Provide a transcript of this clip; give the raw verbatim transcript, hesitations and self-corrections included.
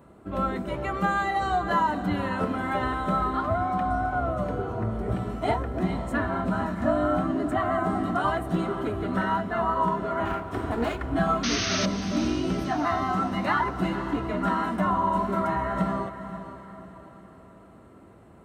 For kicking my old dog Jim around. Every time I come to town, the boys keep kicking my dog around. I make no difference, he's a hound. They gotta quit kicking my dog around.